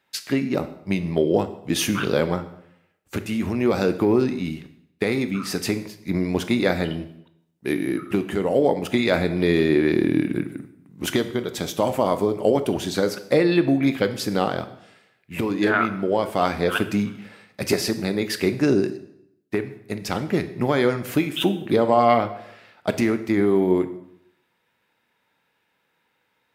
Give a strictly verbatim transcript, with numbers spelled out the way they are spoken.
skriger min mor ved synet af mig, fordi hun jo havde gået i dagevis og tænkt, måske er han øh, blevet kørt over, måske er han øh, måske er begyndt at tage stoffer og har fået en overdosis. Altså alle mulige grimme scenarier lod jeg ja. min mor og far have, fordi at jeg simpelthen ikke skænkede dem en tanke. Nu er jeg jo en fri fugl. Jeg var, og det er jo, det er jo